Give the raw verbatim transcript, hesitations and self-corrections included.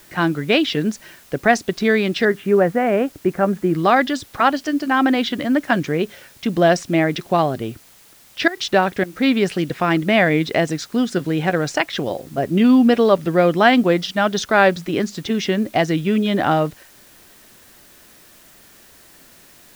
congregations, the Presbyterian Church U S A becomes the largest Protestant denomination in the country to bless marriage equality. Church doctrine previously defined marriage as exclusively heterosexual, but new middle-of-the-road language now describes the institution as a union of